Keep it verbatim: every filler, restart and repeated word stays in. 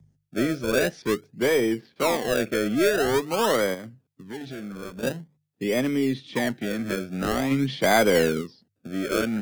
These last six days felt like a year or more. Vision River. The enemy's champion has nine shadows. The un